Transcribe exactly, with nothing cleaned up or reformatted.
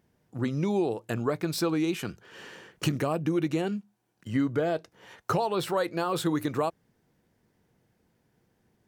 renewal and reconciliation. Can God do it again? You bet. Call us right now so we can drop